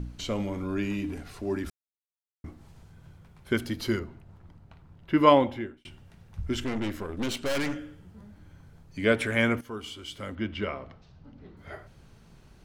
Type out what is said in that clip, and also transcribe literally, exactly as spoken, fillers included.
Someone read forty, fifty-two. Two volunteers. Who's going to be first? Miss Betty? You got your hand up first this time. Good job.